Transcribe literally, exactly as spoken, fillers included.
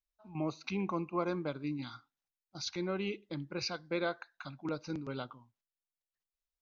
mozkin kontuaren berdina, azken hori enpresak berak kalkulatzen duelako.